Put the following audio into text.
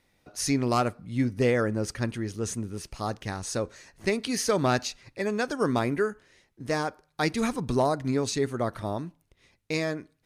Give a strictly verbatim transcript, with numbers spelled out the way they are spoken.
seen a lot of you there in those countries listen to this podcast. So thank you so much. And another reminder that I do have a blog, neil schaefer dot com. And